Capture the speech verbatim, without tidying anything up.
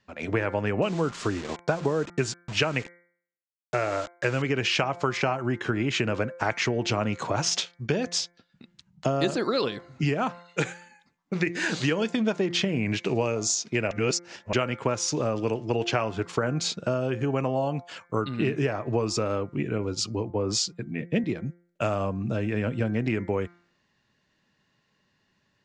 We have only one word for you. That word is Johnny. Uh, and then we get a shot-for-shot recreation of an actual Johnny Quest bit. Uh, is it really? Yeah. the The only thing that they changed was, you know, notice Johnny Quest's uh, little little childhood friend uh, who went along, or mm-hmm. it, yeah, was uh, you know, was was Indian, um, a young Indian boy.